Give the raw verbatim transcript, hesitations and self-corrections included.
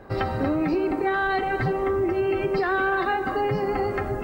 तू ही प्यार तू ही चाहत